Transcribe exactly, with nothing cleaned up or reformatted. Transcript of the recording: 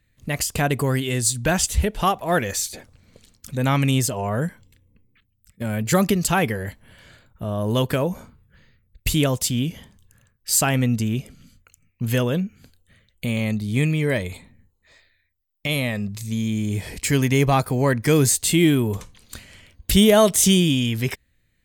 Next category is Best Hip Hop Artist. The nominees are uh, Drunken Tiger, uh, Loco, P L T, Simon D, Villain, and Yoonmi Ray. And the Truly Daebak Award goes to P L T.